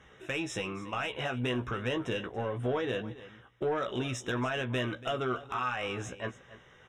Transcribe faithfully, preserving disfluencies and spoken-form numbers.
facing might have been prevented or avoided, or at least there might have been other eyes and